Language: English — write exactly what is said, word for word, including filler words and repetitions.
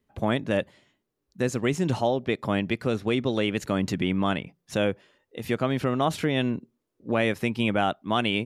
point that there's a reason to hold Bitcoin because we believe it's going to be money. So if you're coming from an Austrian way of thinking about money,